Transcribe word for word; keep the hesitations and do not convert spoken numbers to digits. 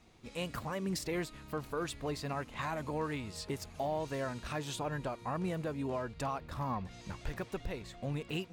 and climbing stairs for first place in our categories. It's all there on kaiserslautern dot army m w r dot com. Now pick up the pace, only eight